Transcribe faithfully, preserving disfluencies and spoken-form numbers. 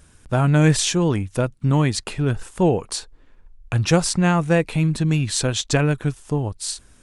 Thou knowest surely that noise killeth thought, and just now there came to me such delicate thoughts,